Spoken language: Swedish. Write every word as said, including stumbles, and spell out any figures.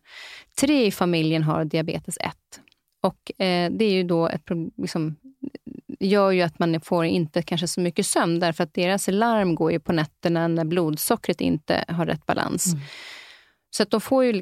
Tre i familjen har diabetes ett. Och eh, det är ju då ett problem, liksom, gör ju att man får inte kanske så mycket sömn, därför att deras larm går ju på nätterna när blodsockret inte har rätt balans. Mm. Så att de får ju